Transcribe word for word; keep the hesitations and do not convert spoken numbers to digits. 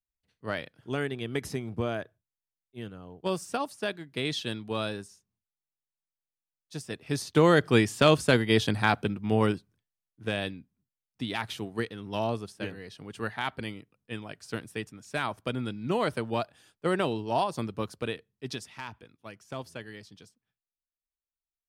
right, learning and mixing, but, you know. Well, self-segregation was just that historically, self-segregation happened more than the actual written laws of segregation, yeah. which were happening in like certain states in the South. But in the North, it what there were no laws on the books, but it, it just happened. Like self-segregation just